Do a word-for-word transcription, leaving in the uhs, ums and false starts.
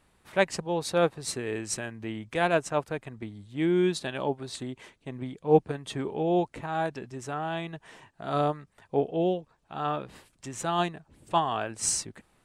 flexible surfaces, and the Galad software can be used and obviously can be open to all C A D design um, or all uh, design files. You can